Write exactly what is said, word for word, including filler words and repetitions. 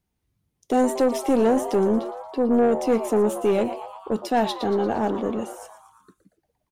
Den stod stilla en stund, tog några tveksamma steg och tvärstannade alldeles.